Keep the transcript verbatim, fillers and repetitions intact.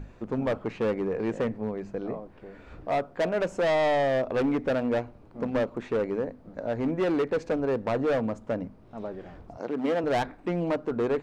ತುಂಬಾ ಖುಷಿಯಾಗಿದೆ recent movies ಅಲ್ಲಿ. ಕನ್ನಡ ರಂಗಿತರಂಗ ತುಂಬಾ ಖುಷಿಯಾಗಿದೆ. ಹಿಂದಿಯಲ್ಲಿ ಲೇಟೆಸ್ಟ್ ಅಂದ್ರೆ ಬಾಜಿರಾವ್ ಮಸ್ತಾನಿ. ಮೇನ್ ಅಂದ್ರೆ ಆಕ್ಟಿಂಗ್ ಮತ್ತು ಡೈರೆಕ್ಷನ್